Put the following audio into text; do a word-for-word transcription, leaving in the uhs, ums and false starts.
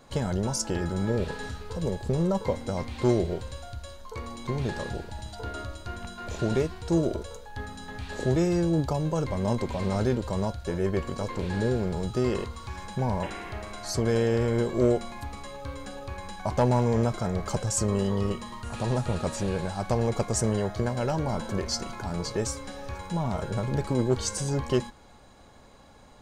件ありますけれども、多分この中だとどれだろう、これとこれを頑張ればなんとかなれるかなってレベルだと思うので、まあそれを頭の中の片隅に頭の中の片隅じゃない頭の片隅に置きながらまあプレイしていく感じです。まあなるべく動き続け